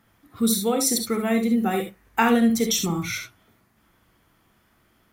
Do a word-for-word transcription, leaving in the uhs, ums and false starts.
whose voice is provided by Alan Titchmarsh.